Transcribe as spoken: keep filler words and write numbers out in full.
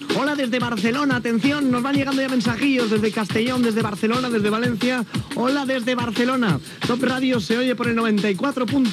Hola desde Barcelona, atención, nos van llegando ya mensajillos desde Castellón, desde Barcelona, desde Valencia. Hola desde Barcelona. Top Radio se oye por el noventa y cuatro punto